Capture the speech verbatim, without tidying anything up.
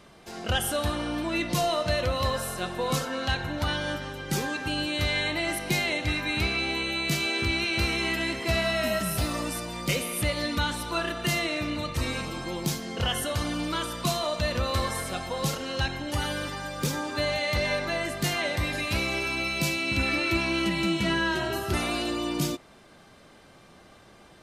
Razón muy poderosa por la cual tú tienes que vivir. Jesús es el más fuerte motivo, razón más poderosa por la cual tú debes de vivir. Y al fin